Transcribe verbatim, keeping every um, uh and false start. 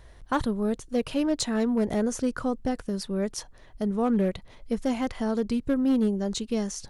Afterward, there came a time when Annesley called back those words, and wondered if they had held a deeper meaning than she guessed.